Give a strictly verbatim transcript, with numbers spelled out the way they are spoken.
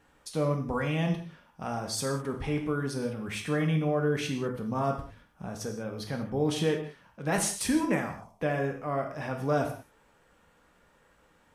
Stone Brand uh, served her papers in a restraining order. She ripped them up, uh, said that it was kind of bullshit. That's two now that are have left